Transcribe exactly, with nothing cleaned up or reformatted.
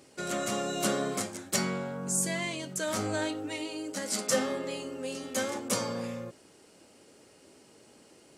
You say you don't like me, that you don't need me no more.